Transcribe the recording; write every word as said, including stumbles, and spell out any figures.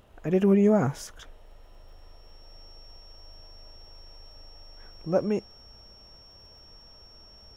I did what you asked. Let me...